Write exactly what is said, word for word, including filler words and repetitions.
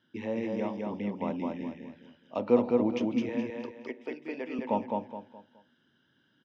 है या होने वाली है? अगर हो चुकी है तो it will be little com